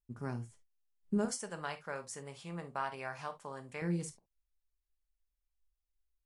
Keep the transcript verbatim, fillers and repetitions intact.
Growth. Most of the microbes in the human body are helpful in various